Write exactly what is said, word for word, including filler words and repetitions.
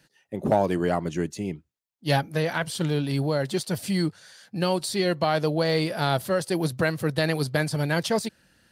and quality Real Madrid team. Yeah, they absolutely were. Just a few notes here, by the way. Uh, first it was Brentford, then it was Benzema. Now Chelsea